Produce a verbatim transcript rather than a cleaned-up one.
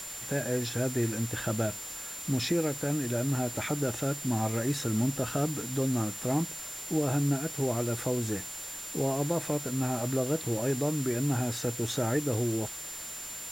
نتائج هذه الانتخابات، مشيرة إلى أنها تحدثت مع الرئيس المنتخب دونالد ترامب وهنأته على فوزه، وأضافت أنها أبلغته أيضا بأنها ستساعده